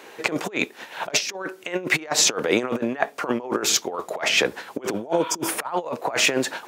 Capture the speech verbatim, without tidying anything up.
complete. A short N P S survey, you know, the Net Promoter Score question, with one or two follow-up questions